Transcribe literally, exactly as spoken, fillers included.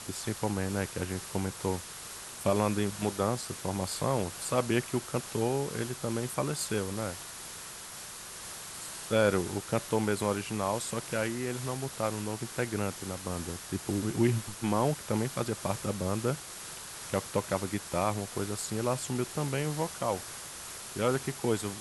The Simple Man, né, que a gente comentou, falando em mudança, formação, sabia que o cantor, ele também faleceu, né? Sério, o cantor mesmo original, só que aí eles não botaram um novo integrante na banda. Tipo, o irmão, que também fazia parte da banda, que é o que tocava guitarra, uma coisa assim, ele assumiu também o vocal. E olha que coisa,